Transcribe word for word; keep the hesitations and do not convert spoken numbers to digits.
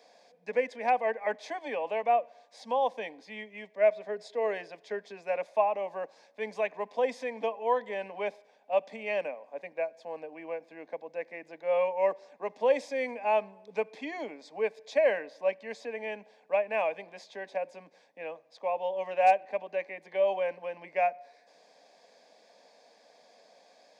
debates we have are, are trivial. They're about small things. You, you perhaps have heard stories of churches that have fought over things like replacing the organ with a piano. I think that's one that we went through a couple decades ago. Or replacing um, the pews with chairs like you're sitting in right now. I think this church had some, you know, squabble over that a couple decades ago when, when we got